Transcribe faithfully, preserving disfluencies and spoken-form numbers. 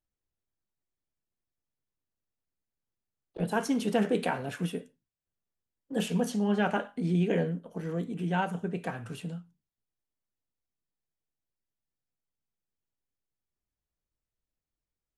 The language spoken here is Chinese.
对，他进去，但是被赶了出去。那什么情况下他一个人或者说一只鸭子会被赶出去呢？